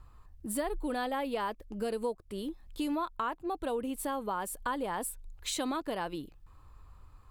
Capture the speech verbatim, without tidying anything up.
जर कुणाला यात गर्वोक्ती किंवा आत्मप्रौढीचा वास आल्यास क्षमा करावी.